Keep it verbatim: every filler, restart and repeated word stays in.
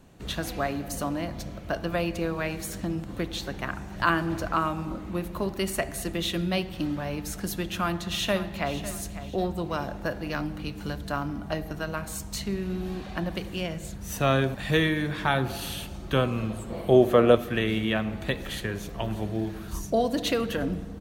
which has waves on it, but the radio waves can bridge the gap. And um, we've called this exhibition Making Waves because we're trying to showcase all the work that the young people have done over the last two and a bit years. So who has done all the lovely um, pictures on the walls? All the children.